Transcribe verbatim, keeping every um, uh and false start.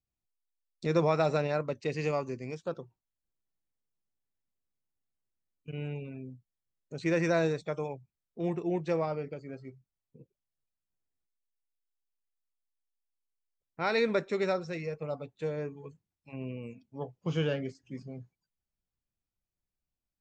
ये तो बहुत आसान है यार, बच्चे से जवाब दे देंगे इसका तो। हम्म। तो सीधा सीधा इसका तो ऊंट, ऊंट जवाब है इसका, सीधा सीधा। हाँ लेकिन बच्चों के हिसाब से सही है, थोड़ा बच्चे वो, हम्म, वो खुश हो जाएंगे इस चीज में।